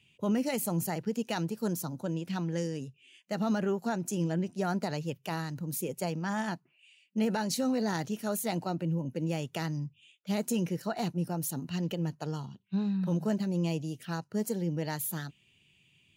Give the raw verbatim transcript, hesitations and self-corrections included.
ผมไม่เคยสงสัยพฤติกรรมที่คนสองคนนี้ทำเลยแต่พอมารู้ความจริงแล้วนึกย้อนแต่ละเหตุการณ์ผมเสียใจมากในบางช่วงเวลาที่เขาแสดงความเป็นห่วงเป็นใยกันแท้จริงคือเขาแอบมีความสัมพันธ์กันมาตลอดผมควรทำยังไงดีครับเพื่อจะลืมเวลาสาม